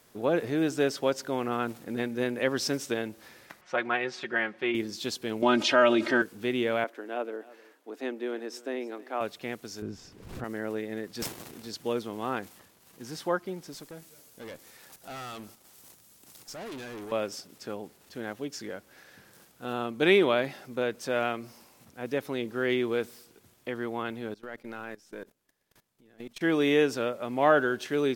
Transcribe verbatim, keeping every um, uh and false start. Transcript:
what? Who is this? What's going on? And then, then ever since then, it's like my Instagram feed has just been one Charlie Kirk video after another with him doing his thing on college campuses primarily, and it just it just blows my mind. Is this working? Is this okay? Okay. Um, so I didn't know who he was until two and a half weeks ago. Um, but anyway, but um, I definitely agree with everyone who has recognized that, you know, he truly is a, a martyr, truly